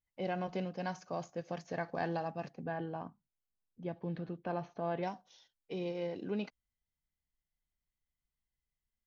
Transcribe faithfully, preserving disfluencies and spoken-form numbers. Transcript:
erano tenute nascoste, forse era quella la parte bella di appunto tutta la storia. E l'unica